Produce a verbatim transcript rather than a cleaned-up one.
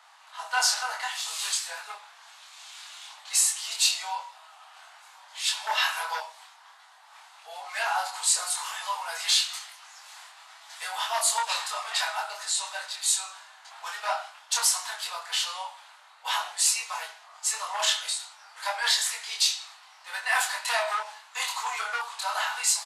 haddaad shaqada ka xishooto istaahdo iskiijiyo shaqo xarago oo meel aad kursi aad isku ruxdo unaad heshid ee waxbaad soo barato ama jaamacad baad ka soo qaljibiso weliba job centerkii baad gashado waxaa lagu sii baray sida loo shaqaysto markaa meesha iska giiji dabeedna afka taago cid kuu yeedho ku taada xadaysan